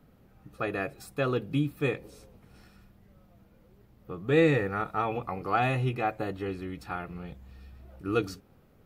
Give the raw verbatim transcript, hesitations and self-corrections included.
He played that stellar defense. But man, I, I, I'm glad he got that jersey retirement. It looks